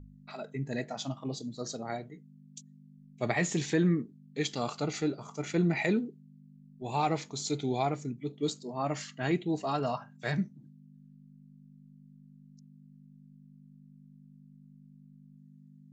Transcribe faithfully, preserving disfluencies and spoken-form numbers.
حلقتين ثلاثه عشان اخلص المسلسل والحاجات دي. فبحس الفيلم قشطه، اختار فيلم اختار فيلم حلو وهعرف قصته وهعرف البلوت تويست وهعرف نهايته في قعده واحده، فاهم؟